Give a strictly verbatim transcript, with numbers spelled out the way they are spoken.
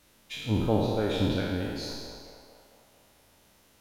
and conservation techniques.